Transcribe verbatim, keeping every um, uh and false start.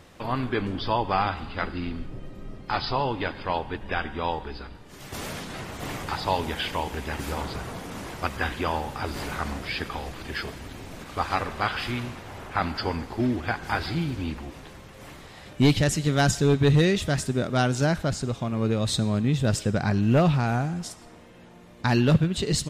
آن به موسی وحی کردیم عصایت را به دریا بزن. عصایش را به دریا زد و دریا از هم شکافته شد و هر بخشی همچون کوه عظیمی بود. یک کسی که وصل به بهشت، وصل به برزخ، وصل به خانواده آسمانیش، وصل به الله هست. الله ببین چه اسم